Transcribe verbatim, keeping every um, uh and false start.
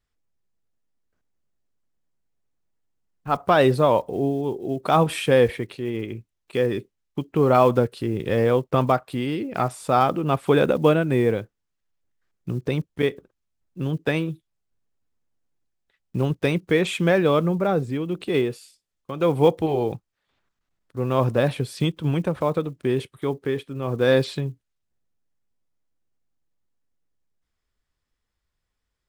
Rapaz, ó, o, o carro-chefe que, que é cultural daqui é o tambaqui assado na folha da bananeira. Não tem, pe... não tem, não tem peixe melhor no Brasil do que esse. Quando eu vou pro, pro Nordeste, eu sinto muita falta do peixe, porque o peixe do Nordeste.